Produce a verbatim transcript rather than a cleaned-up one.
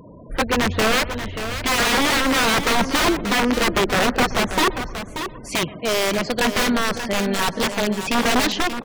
Fue que nos llevó a una atención dentro de todo. ¿Esto es así? Sí, eh, nosotros estamos en la Plaza veinticinco de Mayo.